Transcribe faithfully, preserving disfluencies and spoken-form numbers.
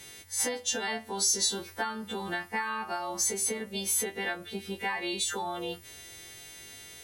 Se cioè fosse soltanto una cava o se servisse per amplificare i suoni.